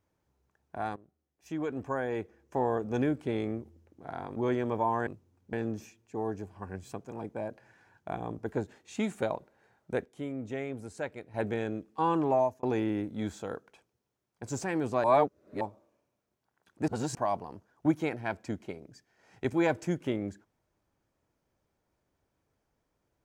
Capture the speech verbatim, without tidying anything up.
Um, she wouldn't pray for the new king, um, William of Orange, George of Orange, something like that, um, because she felt that King James the Second had been unlawfully usurped. And so Samuel's like, oh, yeah, this is a problem. We can't have two kings. If we have two kings,